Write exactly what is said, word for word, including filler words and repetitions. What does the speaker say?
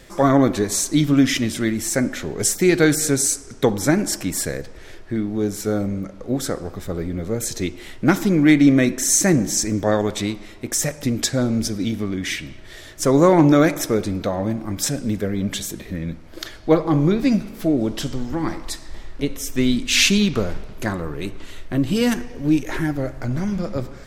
biologists, evolution is really central. As Theodosius Dobzhansky said, who was um, also at Rockefeller University, nothing really makes sense in biology except in terms of evolution. So although I'm no expert in Darwin, I'm certainly very interested in it. Well, I'm moving forward to the right. It's the Sheba Gallery, and here we have a, a number of